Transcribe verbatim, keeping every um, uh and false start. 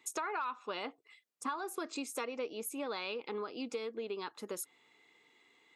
start off with, tell us what you studied at U C L A and what you did leading up to this.